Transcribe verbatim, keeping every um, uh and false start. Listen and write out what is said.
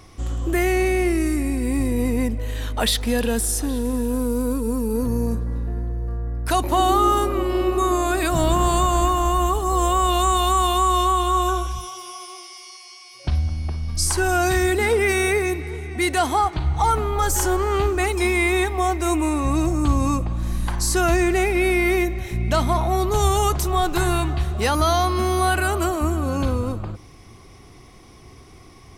değil, aşk yarası kapanmıyor. Söyleyin bir daha anmasın benim adımı. Söyleyin daha unutmadım yalanlarını.